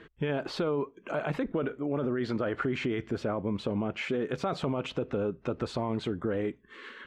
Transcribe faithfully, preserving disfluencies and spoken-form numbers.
Yeah, so I think what one of the reasons I appreciate this album so much, it's not so much that the that the songs are great,